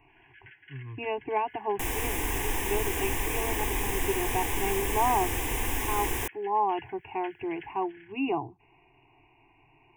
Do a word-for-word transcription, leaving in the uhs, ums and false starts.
mm-hmm. you know, throughout the whole series. You know that they really have to do their best, and I love how flawed her character is, how real